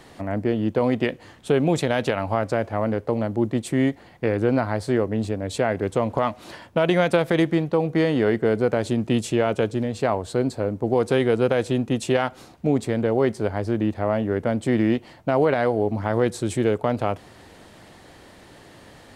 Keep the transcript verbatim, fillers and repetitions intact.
往南边移动一点，所以目前来讲的话，在台湾的东南部地区，也仍然还是有明显的下雨的状况。那另外在菲律宾东边有一个热带性低气压，在今天下午生成，不过这个热带性低气压目前的位置还是离台湾有一段距离。那未来我们还会持续的观察。